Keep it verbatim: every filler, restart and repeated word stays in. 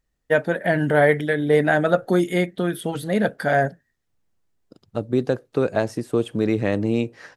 या फिर एंड्रॉयड ले, लेना है, मतलब कोई एक तो सोच नहीं रखा है? अभी तक तो ऐसी सोच मेरी है नहीं।